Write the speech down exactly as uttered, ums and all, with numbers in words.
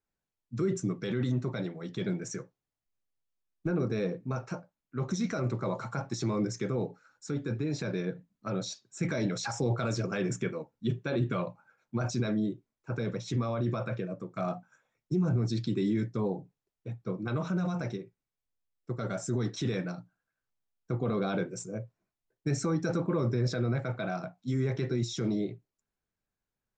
ドイツのベルリンとかにも行けるんですよ。なので、まあ、たろくじかんとかはかかってしまうんですけど、そういった電車であのし世界の車窓からじゃないですけど、ゆったりと街並み、例えばひまわり畑だとか、今の時期で言うと、えっと、菜の花畑とかがすごい綺麗なところがあるんですね。で、そういったところを電車の中から夕焼けと一緒に